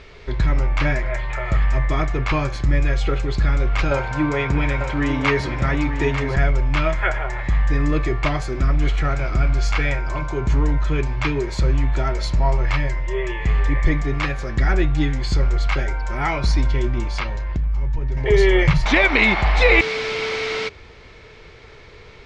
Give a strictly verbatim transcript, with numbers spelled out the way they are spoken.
Coming back about the Bucks, man, that stretch was kind of tough. You ain't winning three years, and now you think you have enough? Then look at Boston. I'm just trying to understand. Uncle Drew couldn't do it, so you got a smaller hand. You picked the Nets. I gotta give you some respect, but I don't see K D, so I'm gonna put the most. Jimmy G.